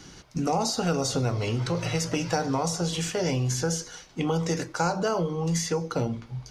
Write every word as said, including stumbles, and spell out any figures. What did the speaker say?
Nosso relacionamento é respeitar nossas diferenças e manter cada um em seu campo.